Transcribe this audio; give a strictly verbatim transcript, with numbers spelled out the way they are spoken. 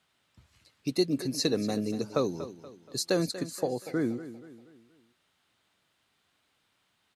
He didn't consider mending the hole; the stones could fall through.